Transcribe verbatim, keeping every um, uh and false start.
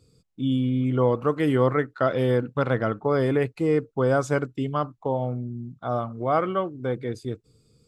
Y lo otro que yo reca- eh, pues recalco de él es que puede hacer team up con Adam Warlock, de que si